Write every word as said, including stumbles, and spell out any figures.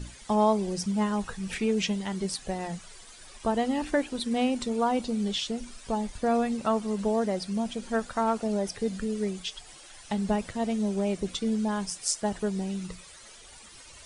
All was now confusion and despair, but an effort was made to lighten the ship by throwing overboard as much of her cargo as could be reached, and by cutting away the two masts that remained.